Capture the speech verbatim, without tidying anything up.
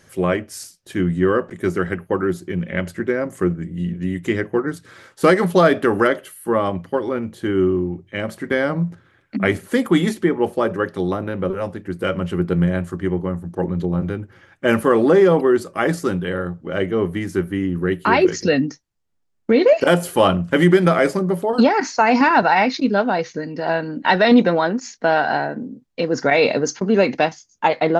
flights to Europe because their headquarters in Amsterdam for the, the U K headquarters. So I can fly direct from Portland to Amsterdam. Mm-hmm. I think we used to be able to fly direct to London, but I don't think there's that much of a demand for people going from Portland to London. And for layovers, Iceland Air, I go vis-a-vis Reykjavik. Iceland? Really? That's fun. Have you been to Iceland before? Yes, I have. I actually love Iceland. Um, I've only been once, but um, it was great. It was probably like the best. I, I love